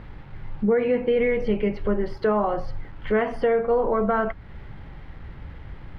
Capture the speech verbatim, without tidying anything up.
Were your theater tickets for the stalls, dress circle, or balcony?